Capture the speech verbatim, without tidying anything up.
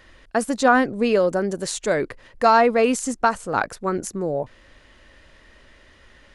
As the giant reeled under the stroke, Guy raised his battle-axe once more.